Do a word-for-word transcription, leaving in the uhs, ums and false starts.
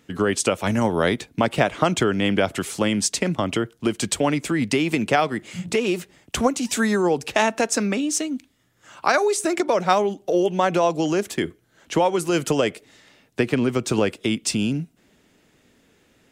Great stuff. I know, right? My cat Hunter, named after Flames Tim Hunter, lived to twenty-three. Dave in Calgary. Dave, twenty-three-year-old cat. That's amazing. I always think about how old my dog will live to. Chihuahuas live to like, they can live up to like eighteen.